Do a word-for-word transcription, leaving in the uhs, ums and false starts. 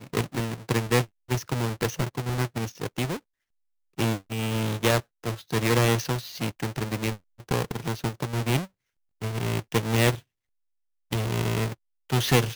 de, de emprender es como empezar como un administrativo y, y ya posterior a eso, si tu emprendimiento resulta muy bien, eh, tener eh, tu ser